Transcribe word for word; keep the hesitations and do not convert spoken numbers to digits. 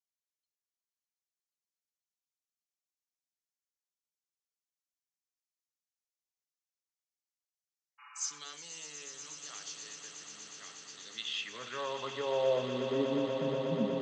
Sì, ma a me non piace perché non mi capisci? Voglio, voglio